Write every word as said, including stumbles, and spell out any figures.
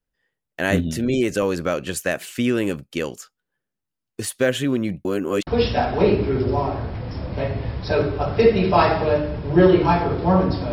And I, mm-hmm. to me, it's always about just that feeling of guilt, especially when you when, when push that weight through the water. Okay, so a fifty-five foot really high performance boat